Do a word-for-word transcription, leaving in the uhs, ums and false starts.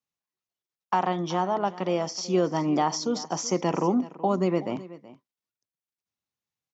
Arranjada la creació d'enllaços a C D-ROM o D V D.